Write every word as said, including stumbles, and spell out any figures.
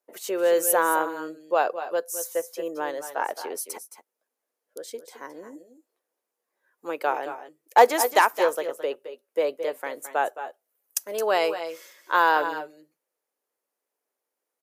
She was, she was um, um what, what what's, what's fifteen, fifteen minus five? five? She was ten. Was she ten? Oh my god. Oh my god. I just, I just that feels that like feels a big, like a big, big, big difference. difference but, but anyway, anyway um, um